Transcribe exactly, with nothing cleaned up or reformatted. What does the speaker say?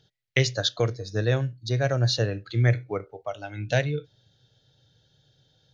Estas Cortes de León llegaron a ser el primer cuerpo parlamentario